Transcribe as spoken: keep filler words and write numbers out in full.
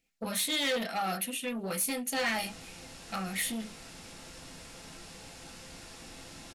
我是呃，就是我现在呃是